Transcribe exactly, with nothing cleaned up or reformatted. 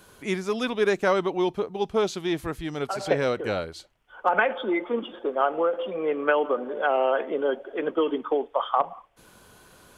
It is a little bit echoey, but we'll we'll persevere for a few minutes okay, to see how it goes. I'm actually, it's interesting. I'm working in Melbourne uh, in a in a building called The Hub.